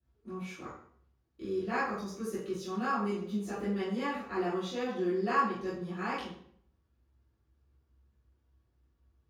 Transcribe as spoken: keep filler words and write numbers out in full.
Bon choix. Et là, quand on se pose cette question-là, on est d'une certaine manière à la recherche de la méthode miracle.